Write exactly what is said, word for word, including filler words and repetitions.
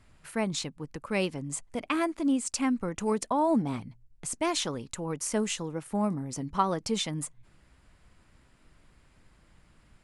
friendship with the Cravens, that Anthony's temper towards all men, especially towards social reformers and politicians,